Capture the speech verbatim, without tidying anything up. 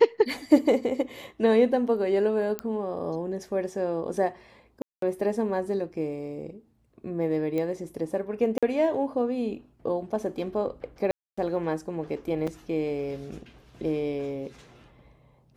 No, yo tampoco, yo lo veo como un esfuerzo, o sea, me estreso más de lo que me debería desestresar, porque en teoría un hobby o un pasatiempo creo que es algo más como que tienes que, eh,